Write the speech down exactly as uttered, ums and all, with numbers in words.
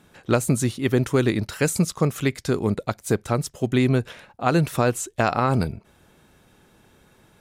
lassen sich eventuelle Interessenskonflikte und Akzeptanzprobleme allenfalls erahnen.